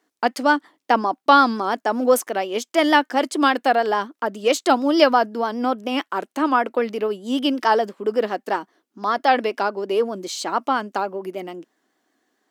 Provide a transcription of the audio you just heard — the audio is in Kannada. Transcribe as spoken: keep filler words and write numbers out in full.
ಅಥ್ವಾ ತಮ್ ಅಪ್ಪ-ಅಮ್ಮ ತಮ್ಗೋಸ್ಕರ ಎಷ್ಟೆಲ್ಲ ಖರ್ಚ್ ಮಾಡ್ತಾರಲ್ಲ ಅದ್ ಎಷ್ಟ್ ಅಮೂಲ್ಯವಾದ್ದು ಅನ್ನೋದ್ನೇ ಅರ್ಥ ಮಾಡ್ಕೊಳ್ದಿರೋ ಈಗಿನ್ ಕಾಲದ್ ಹುಡುಗ್ರ ಹತ್ರ ಮಾತಾಡ್ಬೇಕಾಗೋದೇ ಒಂದ್ ಶಾಪ ಅಂತಾಗೋಗಿದೆ ನಂಗೆ.